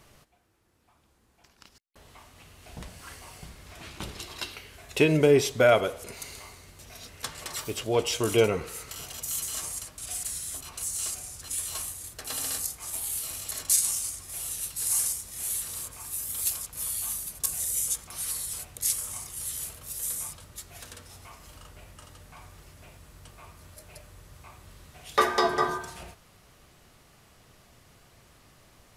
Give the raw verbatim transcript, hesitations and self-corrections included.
Tin-based Babbitt. It's what's for dinner.